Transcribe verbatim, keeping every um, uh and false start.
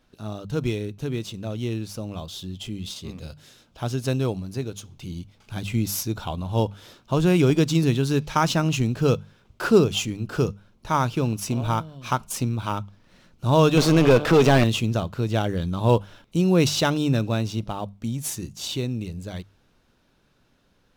呃特别特别请到叶日松老师去写的，嗯、他是针对我们这个主题来去思考，然后好所以有一个精髓就是他乡寻客，客寻客，他向亲哈，哈亲哈。然后就是那个客家人寻找客家人，然后因为乡音的关系，把彼此牵连在。